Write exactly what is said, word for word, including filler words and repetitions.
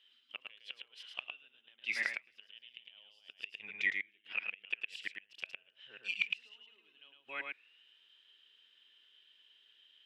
Okay, so other than an empty stamp, is there anything else that they can do to kind of make their experience better? You just go into it with an open